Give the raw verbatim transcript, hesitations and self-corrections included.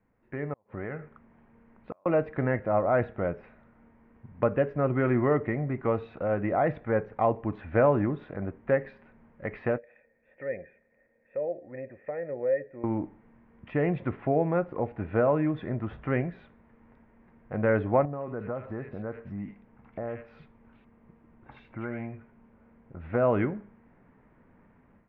pin over here. So let's connect our iSpread. But that's not really working because uh, the iSpread outputs values and the text accepts strings. So we need to find a way to change the format of the values into strings. And there is one node that does this, and that's the add string value.